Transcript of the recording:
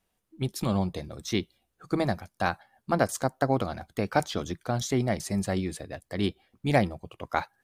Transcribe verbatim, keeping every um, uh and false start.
みっつの論点のうち含めなかったまだ使ったことがなくて価値を実感していない潜在有罪であったり、未来のこととか